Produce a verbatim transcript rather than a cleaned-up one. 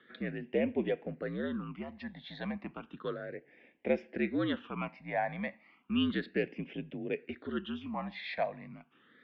La macchina del tempo vi accompagnerà in un viaggio decisamente particolare, tra stregoni affamati di anime, ninja esperti in freddure e coraggiosi monaci Shaolin.